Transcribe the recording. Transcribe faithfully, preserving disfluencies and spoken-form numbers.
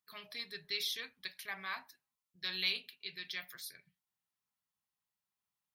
comté de Deschutes, de Klamath, de Lake et de Jefferson.